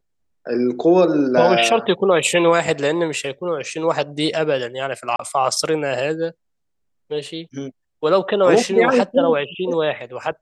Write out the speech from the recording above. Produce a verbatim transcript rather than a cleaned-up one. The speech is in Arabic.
القوة ال- هو مش شرط يكونوا عشرين واحد، لأن مش هيكونوا عشرين واحد دي أبدا يعني في الع- في عصرنا هذا. ماشي. ولو كانوا ممكن عشرين، يعني وحتى لو يكون عشرين واحد، وحتى